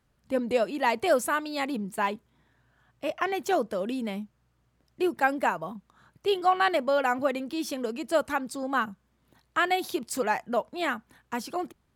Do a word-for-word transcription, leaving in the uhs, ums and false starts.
对毋对？伊内底有啥物啊？你毋知？诶，安尼才有道理呢。你有感觉无？等于讲咱的无人回人机先落去做探子嘛，安尼翕出来录影，也是讲